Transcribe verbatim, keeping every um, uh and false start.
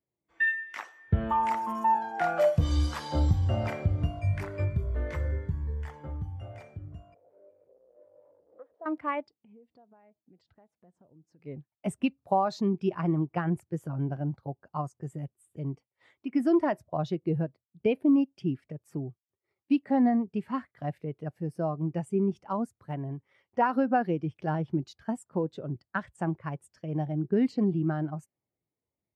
Achtsamkeit hilft dabei, mit Stress besser umzugehen. Es gibt Branchen, die einem ganz besonderen Druck ausgesetzt sind. Die Gesundheitsbranche gehört definitiv dazu. Wie können die Fachkräfte dafür sorgen, dass sie nicht ausbrennen? Darüber rede ich gleich mit Stresscoach und Achtsamkeitstrainerin Gülşen Liman aus